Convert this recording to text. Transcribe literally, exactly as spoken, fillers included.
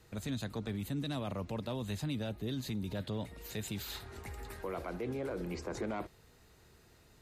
Gracias a COPE, Vicente Navarro, portavoz de Sanidad del sindicato CECIF. Con la pandemia, la Administración ha